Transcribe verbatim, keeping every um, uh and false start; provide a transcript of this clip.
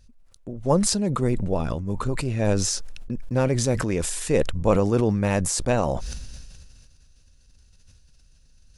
Once in a great while, Mukoki has n not exactly a fit, but a little mad spell.